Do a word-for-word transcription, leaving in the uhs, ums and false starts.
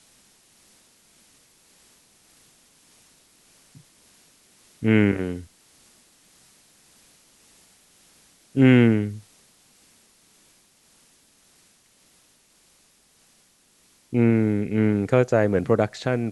อืมอืมอืมอืมเข้าใจเหมือนโปรดักชัน